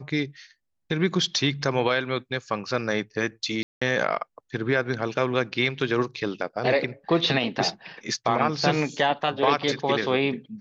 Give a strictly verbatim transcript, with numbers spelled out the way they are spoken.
कि फिर भी कुछ ठीक था, मोबाइल में उतने फंक्शन नहीं थे चीजें, आ, फिर भी आदमी हल्का फुल्का गेम तो जरूर खेलता था, अरे लेकिन कुछ नहीं था। इस, इस्तेमाल फंक्शन सिर्फ क्या था जो है कि एक बातचीत के लिए बस वही होती थी।